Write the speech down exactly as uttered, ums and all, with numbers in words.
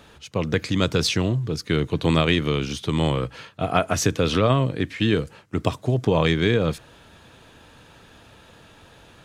Je parle d'acclimatation, parce que quand on arrive justement à, à cet âge-là, et puis le parcours pour arriver à...